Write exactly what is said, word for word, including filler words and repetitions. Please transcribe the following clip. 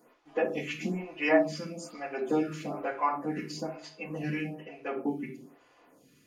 The extreme reactions may result from the contradictions inherent in the booby.